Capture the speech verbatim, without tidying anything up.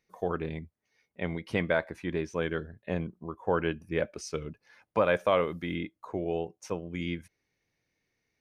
recording, and we came back a few days later and recorded the episode. But I thought it would be cool to leave